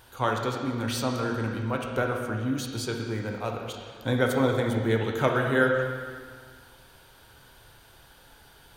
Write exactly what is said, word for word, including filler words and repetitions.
cars doesn't mean there's some that are going to be much better for you specifically than others. I think that's one of the things we'll be able to cover here.